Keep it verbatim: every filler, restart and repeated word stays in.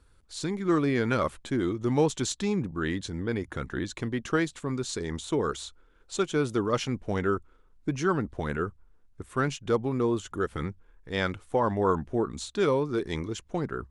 Singularly enough, too, the most esteemed breeds in many countries can be traced from the same source, such as the Russian Pointer, the German Pointer, the French double-nosed Griffon, and, far more important still, the English Pointer.